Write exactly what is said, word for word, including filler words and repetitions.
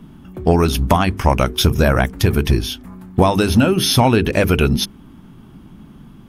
or as byproducts of their activities. While there's no solid evidence